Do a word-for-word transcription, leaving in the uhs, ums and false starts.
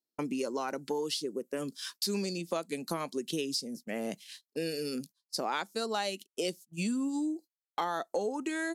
gonna be a lot of bullshit with them. Too many fucking complications, man. Mm-mm. So I feel like if you are older